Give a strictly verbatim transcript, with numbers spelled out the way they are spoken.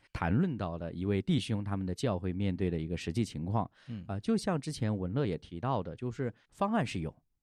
谈论到的一位弟兄他们的教会面对的一个实际情况。嗯啊、呃，就像之前文乐也提到的，就是方案是有，